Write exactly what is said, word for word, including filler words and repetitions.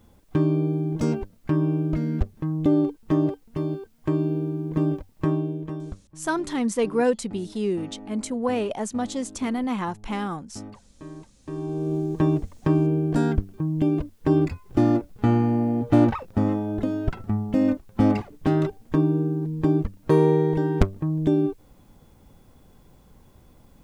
Sometimes they grow to be huge and to weigh as much as ten and a half pounds.